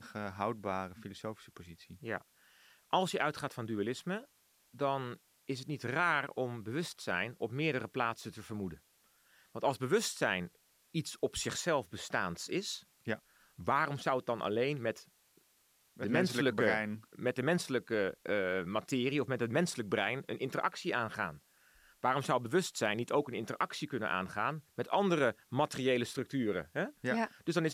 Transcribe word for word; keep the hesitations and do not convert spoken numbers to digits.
houdbare filosofische positie. Ja. Als je uitgaat van dualisme, dan is het niet raar om bewustzijn op meerdere plaatsen te vermoeden. Want als bewustzijn iets op zichzelf bestaans is, ja. waarom zou het dan alleen met de het menselijke, brein. met de menselijke uh, materie of met het menselijk brein een interactie aangaan? Waarom zou bewustzijn niet ook een interactie kunnen aangaan met andere materiële structuren? Hè? Ja. Ja. Dus dan is